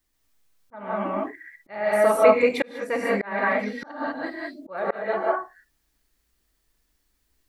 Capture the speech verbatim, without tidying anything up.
Tamam. Ee, sohbeti çok sesli. Bu arada